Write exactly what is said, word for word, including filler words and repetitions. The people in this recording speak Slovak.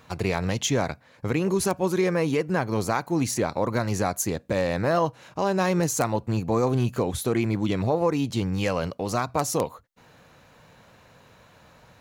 Adrián Mečiar. V ringu sa pozrieme jednak do zákulisia organizácie pé em el, ale najmä samotných bojovníkov, s ktorými budem hovoriť nielen o zápasoch.